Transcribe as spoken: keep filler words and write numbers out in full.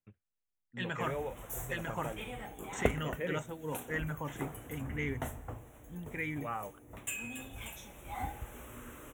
El Lo que mejor. veo de El la mejor. pantalla. Sí, no, ¿En te lo serio? aseguro. El mejor, sí. Es increíble. Increíble. Wow.